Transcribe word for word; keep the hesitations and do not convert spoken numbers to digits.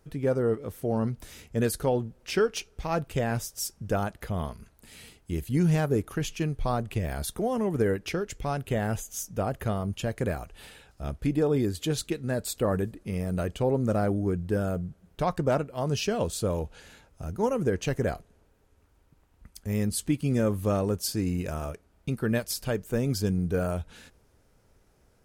put together a forum, and it's called church podcasts dot com. If you have a Christian podcast, go on over there at church podcasts dot com. Check it out. Uh, P. Dilley is just getting that started, and I told him that I would uh, talk about it on the show. So uh, go on over there, check it out. And speaking of, uh, let's see, uh, Incarnets type things and uh,